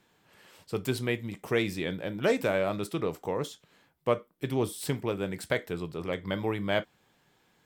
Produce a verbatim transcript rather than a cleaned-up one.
So this made me crazy. And, and later I understood, of course, but it was simpler than expected. So there's like memory map.